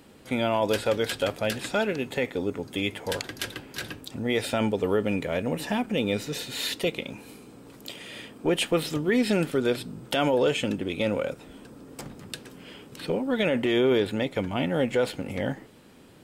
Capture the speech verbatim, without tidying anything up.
On all this other stuff, I decided to take a little detour and reassemble the ribbon guide. And what's happening is this is sticking, which was the reason for this demolition to begin with. So what we're going to do is make a minor adjustment here.